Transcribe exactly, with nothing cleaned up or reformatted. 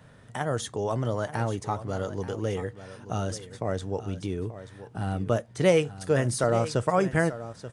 At our school, I'm going to let Ali talk about it a little bit later uh, as far as what we do. Um, but today, let's go ahead and start off. So for all you parents,